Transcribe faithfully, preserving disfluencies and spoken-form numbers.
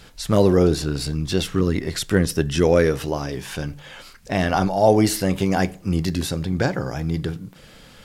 smell the roses and just really experience the joy of life. And and I'm always thinking I need to do something better. I need to